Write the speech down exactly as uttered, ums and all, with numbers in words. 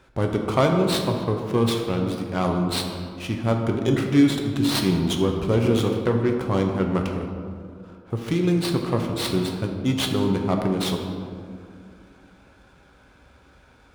By the kindness of her first friends, the Allens, she had been introduced into scenes where pleasures of every kind had met her. Her feelings, her preferences, had each known the happiness of